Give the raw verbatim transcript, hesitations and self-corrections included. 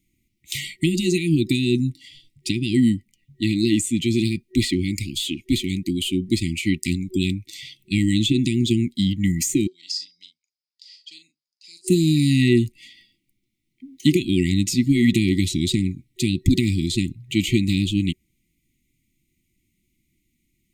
然后这家伙跟贾宝玉也很类似，就是他不喜欢考试，不喜欢读书，不想去当官，而人生当中以女色为性命。就是他在一个偶然的机会遇到一个和尚，叫布袋和尚，就劝他说：“你